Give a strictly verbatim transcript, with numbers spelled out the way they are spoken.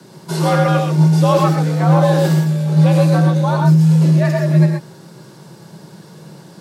con los dos amplificadores de